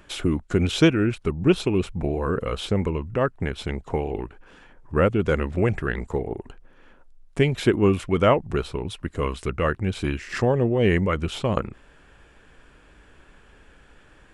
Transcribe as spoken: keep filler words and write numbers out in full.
who considers the bristleless boar a symbol of darkness and cold, rather than of wintering cold, thinks it was without bristles because the darkness is shorn away by the sun.